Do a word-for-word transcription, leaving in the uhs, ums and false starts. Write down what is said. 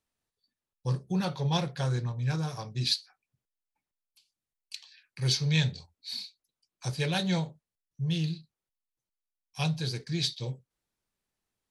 por una comarca denominada Ambista. Resumiendo, hacia el año mil antes de Cristo,